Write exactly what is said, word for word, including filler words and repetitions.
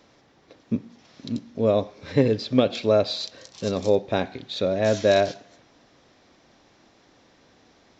well, it's much less than a whole package. So I add that.